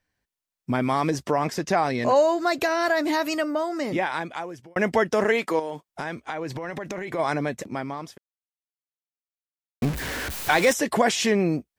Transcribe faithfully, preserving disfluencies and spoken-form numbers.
My mom is Bronx Italian. Oh my God, I'm having a moment. Yeah, I'm. I was born in Puerto Rico. I'm. I was born in Puerto Rico, and I'm a, my mom's. I guess the question